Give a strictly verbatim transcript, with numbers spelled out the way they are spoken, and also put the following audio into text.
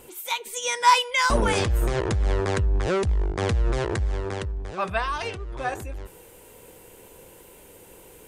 Sexy and I know it! A very impressive